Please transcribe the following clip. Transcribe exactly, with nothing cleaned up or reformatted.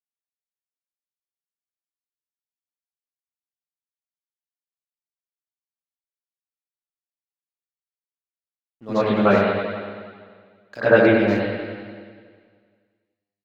No rimai, cada vez mais.